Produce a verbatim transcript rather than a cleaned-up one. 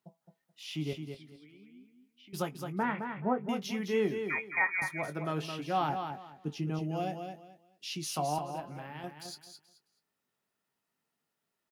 she did. She was like, Mac, what did you do? That's what the most she got. But you know what? She saw that Max